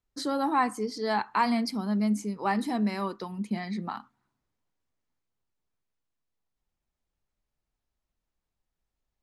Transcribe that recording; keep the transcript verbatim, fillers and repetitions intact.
说的话，其实阿联酋那边其实完全没有冬天，是吗？